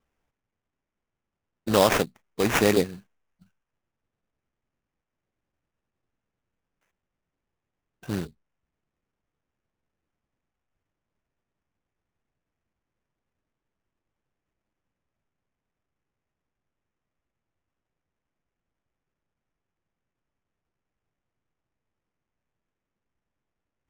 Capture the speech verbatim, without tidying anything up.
Nossa, pois é, né? Hum,